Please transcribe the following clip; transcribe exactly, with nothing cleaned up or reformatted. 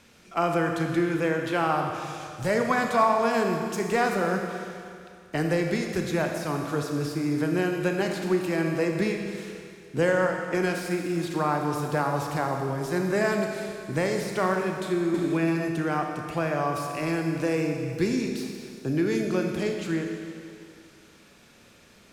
other to do their job. They went all in together, and they beat the Jets on Christmas Eve. And then the next weekend, they beat their N F C East rivals, the Dallas Cowboys. And then they started to win throughout the playoffs, and they beat the New England Patriots